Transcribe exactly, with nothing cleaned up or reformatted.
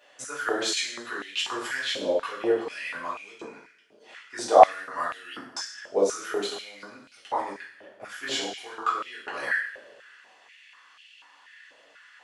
the first to reach professional career play among women. His daughter, Marguerite, was the first woman appointed official for career player.